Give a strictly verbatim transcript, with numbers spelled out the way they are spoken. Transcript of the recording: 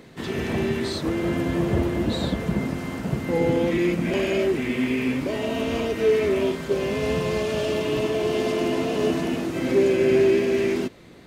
Jesus, Holy Mary, Mother of God, pray